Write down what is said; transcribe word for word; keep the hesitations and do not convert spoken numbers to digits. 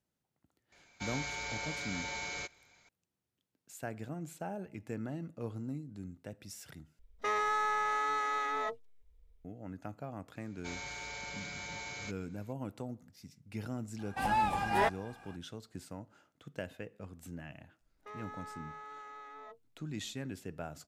Donc, on continue. Sa grande salle était même ornée d'une tapisserie. Oh, on est encore en train de, de, d'avoir un ton grandiloquent, grandiose pour des choses qui sont tout à fait ordinaires. Et on continue. Tous les chiens de ces basses